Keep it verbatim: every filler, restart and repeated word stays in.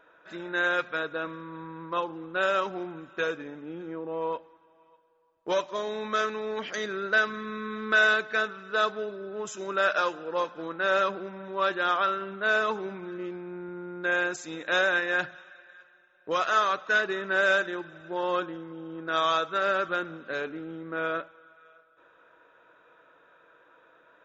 فدمرناهم تدميرا وقوم نوح لما كذبوا الرسل أغرقناهم وجعلناهم للناس آية وأعتدنا للظالمين عذابا أليما.